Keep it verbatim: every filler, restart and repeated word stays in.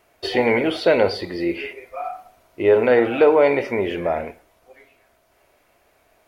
Sin myussanen seg zik, yerna yella wayen i ten-ijemɛen.